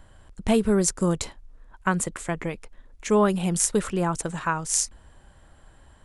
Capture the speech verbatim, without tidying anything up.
"The paper is good," answered Frederick, drawing him swiftly out of the house.